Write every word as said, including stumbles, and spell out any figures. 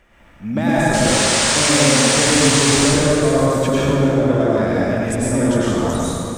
Massive.